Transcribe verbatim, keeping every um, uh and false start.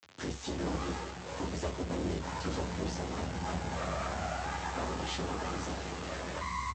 Christian, vous accompagnez toujours plus. Par le chemin des